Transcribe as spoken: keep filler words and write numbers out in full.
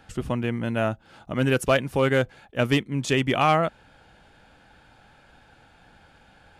von dem in der, am Ende der zweiten Folge erwähnten J B R.